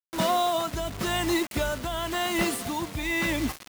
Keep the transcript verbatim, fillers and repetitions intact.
Da te nikada ne izgubim,